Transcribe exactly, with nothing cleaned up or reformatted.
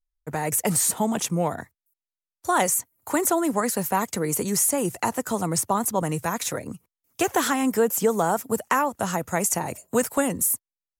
bags, and so much more. Plus, Quince only works with factories that use safe, ethical, and responsible manufacturing. Get the high-end goods you'll love without the high price tag with Quince.